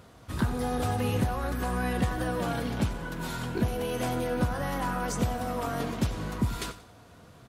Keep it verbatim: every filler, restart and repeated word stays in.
I'm gonna be the one for another one. Maybe then you'll know that I was never one.